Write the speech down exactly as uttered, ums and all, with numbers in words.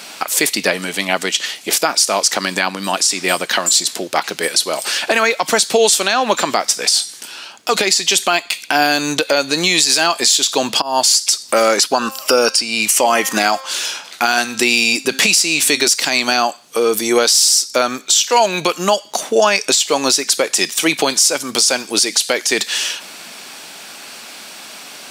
at fifty day moving average. If that starts coming down, we might see the other currencies pull back a bit as well. Anyway, I'll press pause for now and we'll come back to this. Okay, so just back, and uh, the news is out. It's just gone past, uh, it's one thirty-five now, and the, the P C E figures came out of the U S um, strong, but not quite as strong as expected. three point seven percent was expected.